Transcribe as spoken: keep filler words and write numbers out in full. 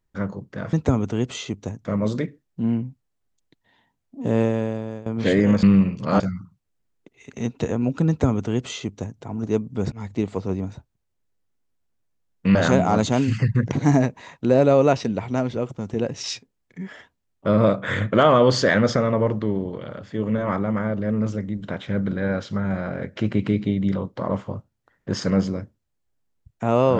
غاك وبتاع. انت ما بتغيبش بتاع. فاهم قصدي؟ مم. آه مش فايه مثلا آه. انت ممكن انت ما بتغيبش بتاعت عمرو دياب، بسمعها كتير الفترة دي مثلا. لا يا عشان عم غلط. علشان لا لا ولا عشان لحنها مش اكتر، ما تقلقش. اه لا انا بص يعني مثلا انا برضو في اغنيه معلقه معايا اللي هي نازله جديد بتاعت شهاب اللي هي اسمها كي كي كي كي دي لو تعرفها، لسه نازله. اه